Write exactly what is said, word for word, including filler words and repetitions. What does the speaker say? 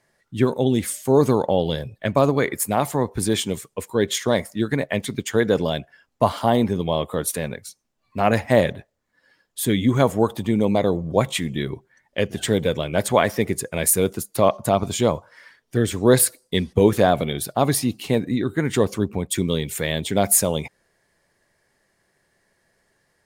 you're only further all in. And by the way, it's not from a position of, of great strength. You're going to enter the trade deadline behind in the wildcard standings, not ahead. So you have work to do no matter what you do at the trade deadline. That's why I think it's, and I said at the top, top of the show, there's risk in both avenues. Obviously, you can't, you're going to draw three point two million fans. You're not selling